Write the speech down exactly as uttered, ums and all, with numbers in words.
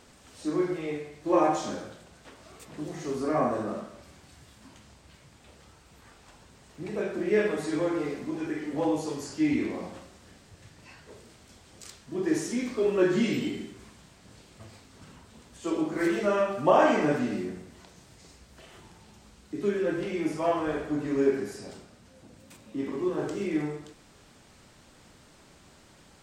сьогодні плаче, тому що зранена. Мені так приємно сьогодні бути таким голосом з Києва. Бути свідком надії, що Україна має надію. І тою надією з вами поділитися. І про ту надію